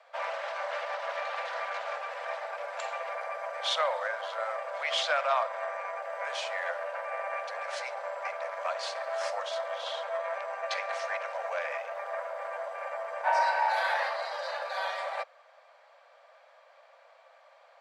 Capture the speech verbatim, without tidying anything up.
So, as uh, we set out this year to defeat the divisive forces, take freedom away,